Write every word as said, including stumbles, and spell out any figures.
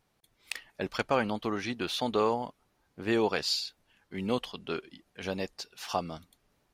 Elle prépare une anthologie de Sándor Weöres, une autre de Janet Fram.